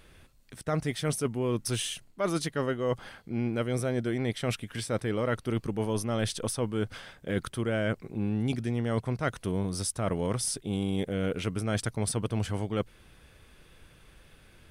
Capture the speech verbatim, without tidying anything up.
W tamtej książce było coś bardzo ciekawego, nawiązanie do innej książki Chrisa Taylora, który próbował znaleźć osoby, które nigdy nie miały kontaktu ze Star Wars i żeby znaleźć taką osobę, to musiał w ogóle